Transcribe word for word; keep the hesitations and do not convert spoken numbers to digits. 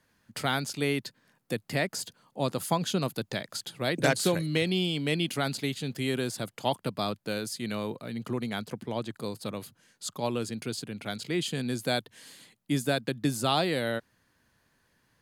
translate the text or the function of the text, right? That's and so right. many, many translation theorists have talked about this, you know, including anthropological sort of scholars interested in translation, is that is that the desire